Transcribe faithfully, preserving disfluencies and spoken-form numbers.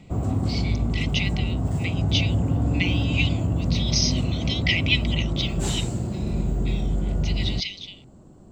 是他觉得没救了，没用，我做什么都改变不了状况。嗯，这个就叫做